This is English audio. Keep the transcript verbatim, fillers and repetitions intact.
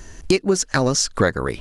It was Alice Gregory.